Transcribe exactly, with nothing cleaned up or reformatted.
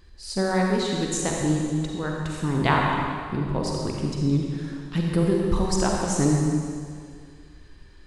Sir, I wish you would set me to work to find out, he impulsively continued. I'd go to the post office and